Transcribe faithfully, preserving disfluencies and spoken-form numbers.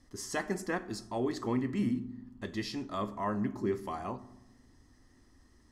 The second step is always going to be addition of our nucleophile